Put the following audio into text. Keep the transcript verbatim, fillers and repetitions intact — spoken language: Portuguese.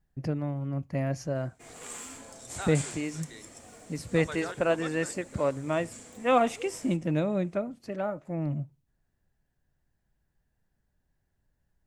Então não, não tenho essa Ah, expertise, saquei. Não, mas eu expertise acho que para é uma dizer se bastante, cara. pode, mas eu acho que sim, entendeu? Então, sei lá, com